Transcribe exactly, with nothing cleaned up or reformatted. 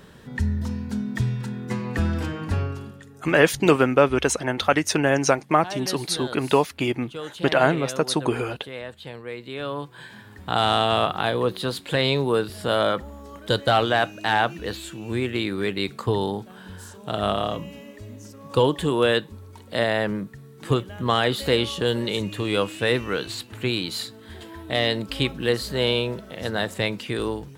Am elften November wird es einen traditionellen Sankt Martins-Umzug im Dorf geben, mit allem, was dazugehört. Uh, I was just playing with uh, the Dalab app. It's really, really cool. Uh, go to it and put my station into your favorites, please. And keep listening, and I thank you.